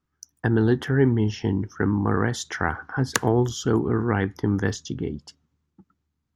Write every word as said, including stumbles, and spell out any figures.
A military mission from Morestra has also arrived to investigate.